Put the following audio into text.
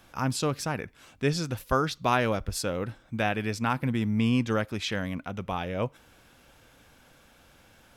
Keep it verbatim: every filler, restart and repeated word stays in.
I'm so excited. This is the first bio episode that it is not going to be me directly sharing the bio.